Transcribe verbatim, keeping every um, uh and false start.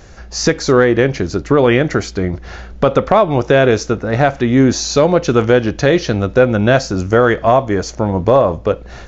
six or eight inches. It's really interesting. But the problem with that is that they have to use so much of the vegetation that then the nest is very obvious from above. But